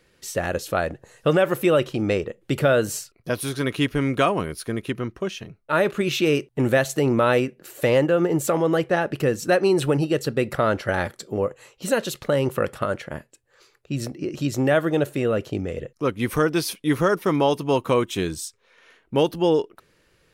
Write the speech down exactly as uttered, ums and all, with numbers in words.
satisfied. He'll never feel like he made it because that's what's going to keep him going. It's going to keep him pushing. I appreciate investing my fandom in someone like that because that means when he gets a big contract or he's not just playing for a contract. He's he's never going to feel like he made it. Look, you've heard this. You've heard from multiple coaches, multiple